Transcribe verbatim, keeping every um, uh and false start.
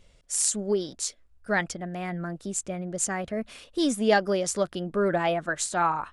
"Sweet," grunted a man-monkey standing beside her. "He's the ugliest-looking brute I ever saw."